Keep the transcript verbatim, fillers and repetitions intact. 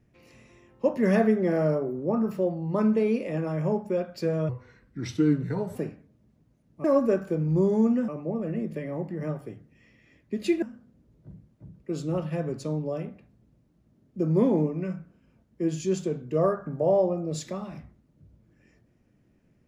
Hope you're having a wonderful Monday, and I hope that uh, you're staying healthy. I know that the moon, uh, more than anything, I hope you're healthy. Did you know it does not have its own light? The moon is just a dark ball in the sky.